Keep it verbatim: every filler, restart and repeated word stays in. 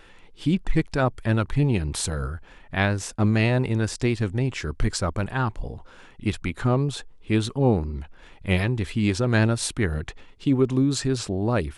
He picked up an opinion, sir, as a man in a state of nature picks up an apple. It becomes his own, and if he is a man of spirit, he would lose his life